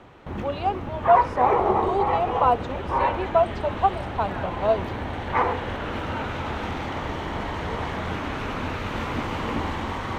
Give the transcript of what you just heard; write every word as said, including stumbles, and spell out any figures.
Boolean boomer सँ दू game पाछू सीढ़ी पर छठम स्थान पर अछि।